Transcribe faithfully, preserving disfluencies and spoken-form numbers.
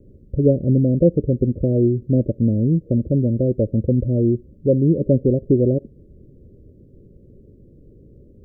พยางค์อนุมานราชธนเป็นใครมาจากไหนสำคัญอย่างไรต่อสังคมไทยวันนี้อาจารย์ศิรักษ์ศิวลักษณ์